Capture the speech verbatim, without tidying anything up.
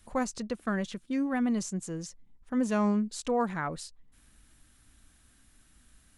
requested to furnish a few reminiscences from his own storehouse